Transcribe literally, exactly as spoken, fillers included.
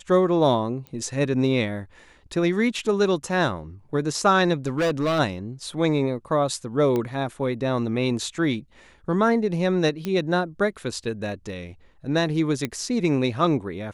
strode along, his head in the air, till he reached a little town where the sign of the Red Lion, swinging across the road halfway down the main street, reminded him that he had not breakfasted that day and that he was exceedingly hungry after